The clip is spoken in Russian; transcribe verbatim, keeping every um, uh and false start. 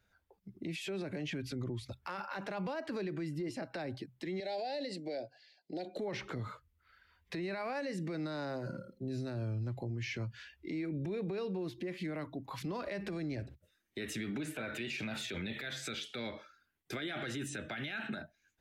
И все заканчивается грустно. А отрабатывали бы здесь атаки, тренировались бы на кошках, тренировались бы на, не знаю, на ком еще, и был бы успех Еврокубков. Но этого нет. Я тебе быстро отвечу на все. Мне кажется, что твоя позиция понятна.